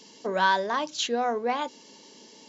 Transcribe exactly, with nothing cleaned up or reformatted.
Right, like you're red.